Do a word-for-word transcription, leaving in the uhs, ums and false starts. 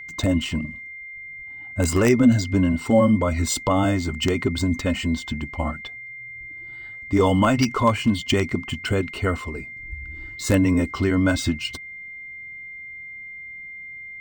tension, as Laban has been informed by his spies of Jacob's intentions to depart. The Almighty cautions Jacob to tread carefully, sending a clear message